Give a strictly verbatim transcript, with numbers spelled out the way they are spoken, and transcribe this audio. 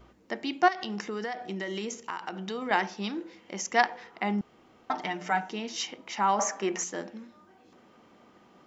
The people included in the list are Abdul Rahim Ishak, Andrew John and Franklin Charles Gibson.